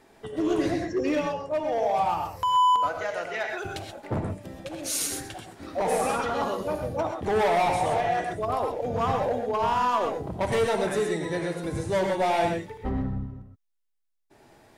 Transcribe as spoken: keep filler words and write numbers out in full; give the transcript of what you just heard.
谁呀？看我啊！打架打架！哦，跟我啊！哇哦哇哦哇哦 ！OK， 那我们这期影片就这边结束，拜拜。